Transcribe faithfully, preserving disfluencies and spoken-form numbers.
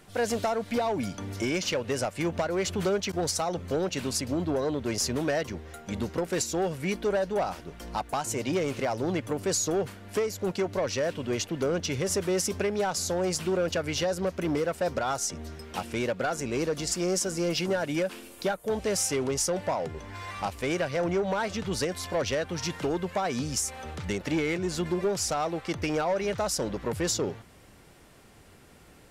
Apresentar o Piauí. Este é o desafio para o estudante Gonçalo Ponte, do segundo ano do ensino médio, e do professor Vitor Eduardo. A parceria entre aluno e professor fez com que o projeto do estudante recebesse premiações durante a vigésima primeira FEBRACE, a Feira Brasileira de Ciências e Engenharia, que aconteceu em São Paulo. A feira reuniu mais de duzentos projetos de todo o país, dentre eles o do Gonçalo, que tem a orientação do professor.